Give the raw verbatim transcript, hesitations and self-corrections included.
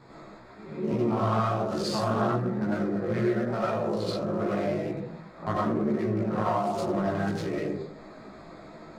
Meanwhile, the sun and the clear petals of the rain are moving across the landscape.